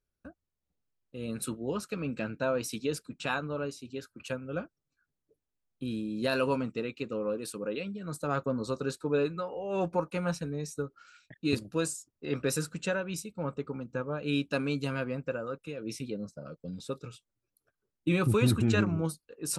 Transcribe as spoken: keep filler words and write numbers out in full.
en su voz que me encantaba y seguía escuchándola y seguía escuchándola. Y ya luego me enteré que Dolores O'Brien ya no estaba con nosotros. Es como de, no, ¿por qué me hacen esto? Y después empecé a escuchar a Bici, como te comentaba, y también ya me había enterado que a Bici ya no estaba con nosotros. Y me fui a escuchar mus-